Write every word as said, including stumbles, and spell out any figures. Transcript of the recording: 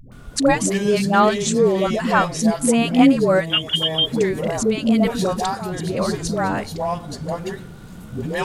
expressing the acknowledged rule of the house, and saying any word that was construed as being inimical to Crosby or his bride.